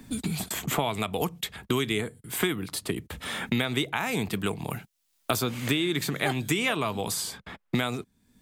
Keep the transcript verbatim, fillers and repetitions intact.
falna bort, då är det fult typ. Men vi är ju inte blommor. Alltså det är ju liksom en del av oss. Men